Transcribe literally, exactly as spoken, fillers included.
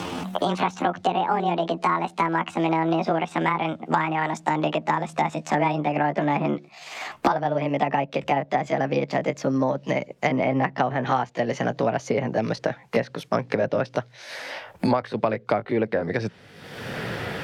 infrastruktuuri on jo digitaalista ja maksaminen on niin suuressa määrin vain ja ainoastaan digitaalista ja sitten se on vielä integroitu näihin palveluihin, mitä kaikki käyttää siellä, WeChatit sun muut, niin en, en näe kauhean haasteellisena tuoda siihen tämmöistä keskuspankkivetoista maksupalikkaa kylkeen, mikä sitten